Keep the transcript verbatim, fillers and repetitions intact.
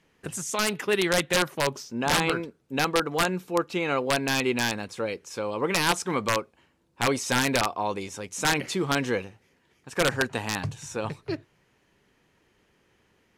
That's a signed Clitty right there, folks. Nine numbered, numbered one fourteen or one ninety-nine. That's right. So uh, we're gonna ask him about how he signed all, all these. Like signed two hundred. That's gotta hurt the hand. So